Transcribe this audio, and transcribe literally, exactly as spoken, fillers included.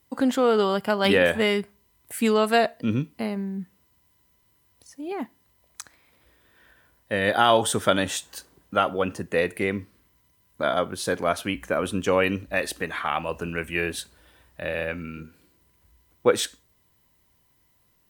controller though. Like I like yeah. the feel of it. Mm-hmm. Um, so yeah. Uh, I also finished that Wanted Dead game that I was said last week that I was enjoying. It's been hammered in reviews, um, which